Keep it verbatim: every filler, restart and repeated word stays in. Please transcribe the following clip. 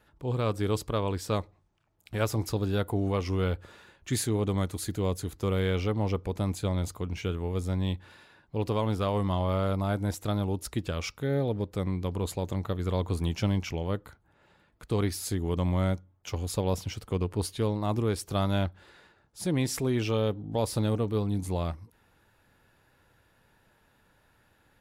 Pohrádzi, rozprávali sa. Ja som chcel vedieť, ako uvažuje, či si uvedomuje tú situáciu, v ktorej je, že môže potenciálne skončiť vo väzení. Bolo to veľmi zaujímavé. Na jednej strane ľudsky ťažké, lebo ten Dobroslav Trnka vyzeral ako zničený človek, ktorý si uvedomuje, čoho sa vlastne všetko dopustil. Na druhej strane si myslí, že vlastne neurobil nič zlé.